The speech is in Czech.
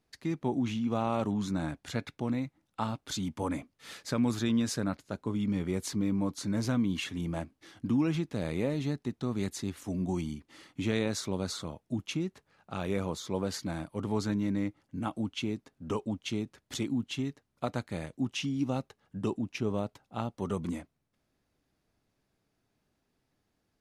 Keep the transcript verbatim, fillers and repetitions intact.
používá různé předpony a přípony. Samozřejmě se nad takovými věcmi moc nezamýšlíme. Důležité je, že tyto věci fungují, že je sloveso učit a jeho slovesné odvozeniny naučit, doučit, přiučit a také učívat, doučovat a podobně.